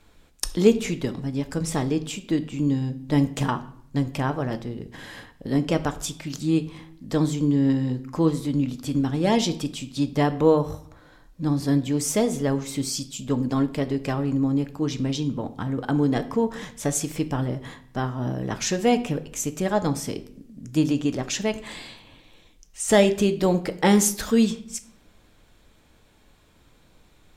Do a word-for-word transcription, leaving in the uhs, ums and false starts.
l'étude, on va dire comme ça, l'étude d'une, d'un cas, d'un cas, voilà, de, d'un cas particulier dans une cause de nullité de mariage est étudiée d'abord dans un diocèse, là où se situe, donc dans le cas de Caroline Monaco, j'imagine, bon, à Monaco, ça s'est fait par, le, par euh, l'archevêque, et cetera, dans ces délégués de l'archevêque. Ça a été donc instruit,